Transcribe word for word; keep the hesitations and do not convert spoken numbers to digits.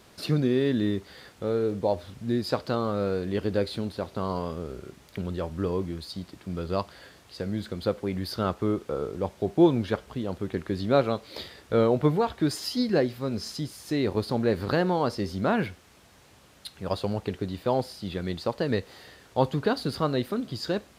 passionné, les, heu, bah, les certains, heu, les rédactions de certains, heu, comment dire? Blogs, sites et tout le bazar, qui s'amusent comme ça pour illustrer un peu, heu, leurs propos. Donc j'ai repris un peu quelques images, hein. Heu, on peut voir que si l'iPhone six C ressemblait vraiment à ces images, il y aura sûrement quelques différences si jamais il sortait, mais en tout cas, ce sera un iPhone qui serait